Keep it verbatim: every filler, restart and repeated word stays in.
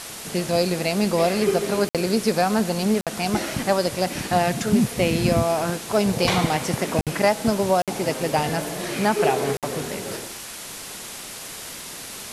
Ste izdvojili vreme i govorili za Prvu televiziju, veoma zanimljiva tema. Evo, dakle, čuli ste i o kojim temama će se konkretno govoriti, dakle, danas na Pravnom fakultetu.